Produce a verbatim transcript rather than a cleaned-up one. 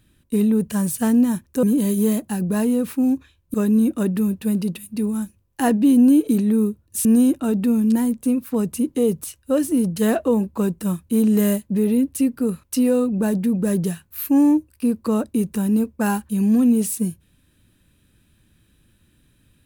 ìlú Tanzania tó ní ẹ̀yẹ àgbáyé fún ìkẹ́kọ̀ọ́ ní ọdún twenty twenty-one. A bí i ní ìlú ní ọdún nineteen forty-eight, ó sì jẹ́ òǹkọ̀tàn ilẹ̀ Bírítíkò tí ó gbajúgbajà fún kíkọ ìtàn nípa ìmúnisìn.